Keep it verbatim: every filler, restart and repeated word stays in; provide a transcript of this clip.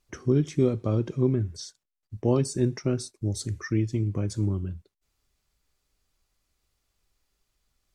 Told you about omens. The boy's interest was increasing by the moment.